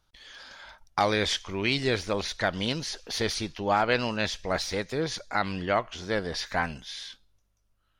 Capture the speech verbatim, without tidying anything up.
A les cruïlles dels camins se situaven unes placetes amb llocs de descans.